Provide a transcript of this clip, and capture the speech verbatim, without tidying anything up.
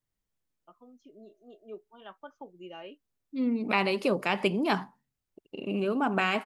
và không chịu nhịn nhịn nhục hay là khuất phục gì đấy. Ừ, bà đấy kiểu cá tính nhở. Nếu mà bà ấy